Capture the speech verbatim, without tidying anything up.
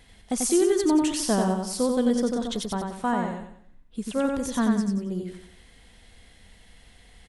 As soon as Montresor saw the little Duchess by the fire, he threw up his hands in relief.